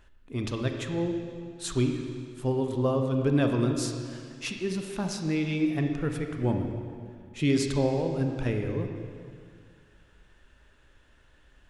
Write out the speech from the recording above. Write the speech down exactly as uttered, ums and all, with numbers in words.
Intellectual, sweet, full of love and benevolence, she is a fascinating and perfect woman. She is tall and pale,